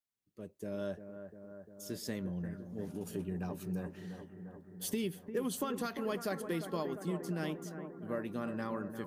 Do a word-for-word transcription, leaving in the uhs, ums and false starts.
But uh, it's the same owner. We'll, we'll figure it out from there. Steve, it was fun talking White Sox baseball with you tonight. We've already gone an hour and fifty.